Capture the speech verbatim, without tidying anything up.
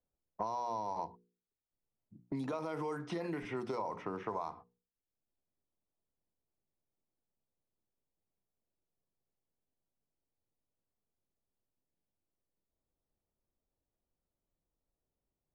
哦，你刚才说是煎着吃最好吃是吧？